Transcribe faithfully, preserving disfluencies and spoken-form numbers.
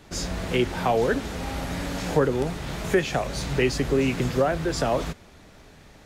A powered portable fish house. Basically, you can drive this out